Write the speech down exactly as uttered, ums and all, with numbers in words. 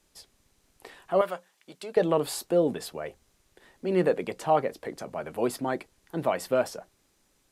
However, you do get a lot of spill this way, meaning that the guitar gets picked up by the voice mic and vice versa.